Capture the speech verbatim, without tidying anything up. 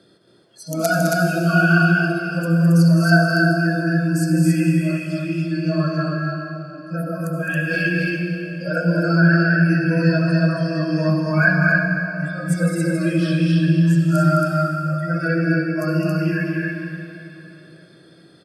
صلاة جماعة صلاة المسلمين والمسلمين درجة متفق عليه. فلما عن ابي هريرة رضي الله عنه بخمسة وعشرين اسما وكمل الطريق